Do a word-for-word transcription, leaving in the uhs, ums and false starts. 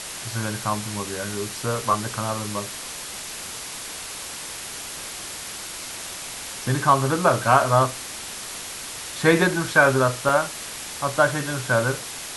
Bu sefer de kan bulmadı yani. Yoksa ben de kanardım bak. Seni kandırırlar. Rahat. Şey de demişlerdir hatta. Hatta şey demişlerdir.